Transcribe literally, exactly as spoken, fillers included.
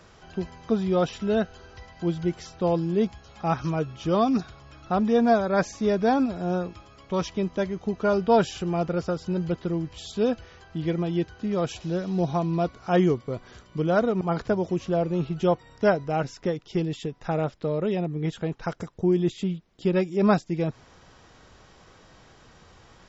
to'qqiz yoshli o'zbekistonlik Ahmadjon hamda yana Rossiyadan Toshkentdagi Ko'kaldosh madrasasini bitiruvchisi yigirma yetti yoshli Muhammad Ayub. Bular maktab o'quvchilarining hijobda darsga kelishi tarafdori, yana bunga hech qanday taqiq qo'yilishi kerak emas degan